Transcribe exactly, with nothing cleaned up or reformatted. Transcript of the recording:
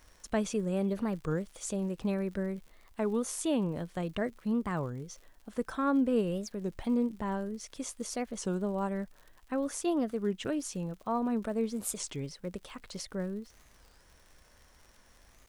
Spicy land of my birth, sang the canary bird, I will sing of thy dark green bowers, of the calm bays where the pendant boughs kiss the surface of the water. I will sing of the rejoicing of all my brothers and sisters where the cactus grows.